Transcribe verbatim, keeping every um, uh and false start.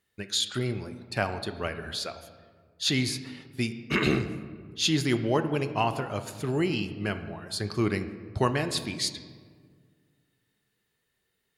an extremely talented writer herself. She's the she's the award-winning author of three memoirs, including Poor Man's Feast,